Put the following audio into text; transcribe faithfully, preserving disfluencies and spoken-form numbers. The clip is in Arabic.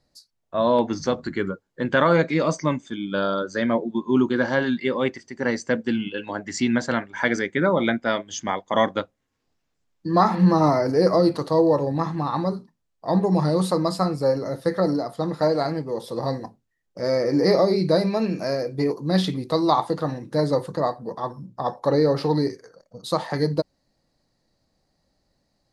اه بالظبط كده. انت رايك ايه اصلا في ال- زي ما بيقولوا كده، هل الاي اي تفتكر هيستبدل المهندسين مثلا حاجه زي كده، ولا انت مش مع القرار ده؟ مهما ال إيه آي تطور ومهما عمل، عمره ما هيوصل مثلا زي الفكرة اللي أفلام الخيال العلمي بيوصلها لنا. آه، ال إيه آي دايما آه، بي- ماشي بيطلع فكرة ممتازة وفكرة عب- عب- عبقرية وشغل صح جدا.